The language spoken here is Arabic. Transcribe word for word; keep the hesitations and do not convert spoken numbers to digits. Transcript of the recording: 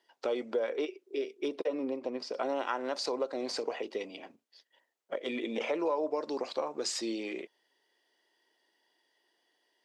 طيب ايه ايه, إيه تاني اللي انت نفسك؟ انا عن نفسي اقول لك انا نفسي اروح ايه تاني يعني. اللي اللي حلوه قوي برضو رحتها بس